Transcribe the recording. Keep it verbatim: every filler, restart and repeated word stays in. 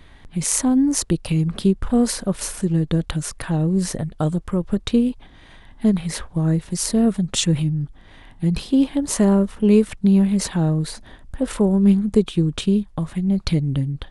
His sons became keepers of Philodotus' cows and other property, and his wife a servant to him, and he himself lived near his house, performing the duty of an attendant.